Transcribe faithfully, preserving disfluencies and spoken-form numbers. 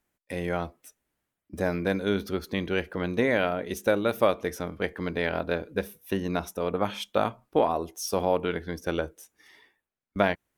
är ju att den, den utrustning du rekommenderar, istället för att liksom rekommendera det, det finaste och det värsta på allt, så har du liksom istället verkligen